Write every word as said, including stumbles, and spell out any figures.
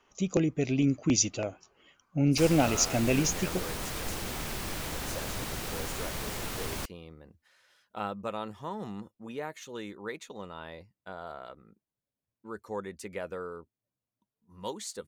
Articoli per l'Inquisitor, un giornale scandalistico. Uh, but on Home, we actually, Rachel and I, um, recorded together most of